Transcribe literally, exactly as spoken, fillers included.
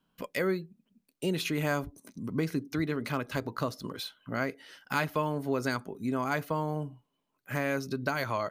every industry have basically three different kind of type of customers, right? iPhone, for example, you know, iPhone has the diehard.